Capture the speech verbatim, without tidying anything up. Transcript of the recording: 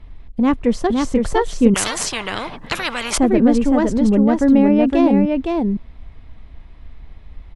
And after such and after success, such you know, success, you know, everybody said that Mister Weston would never marry again.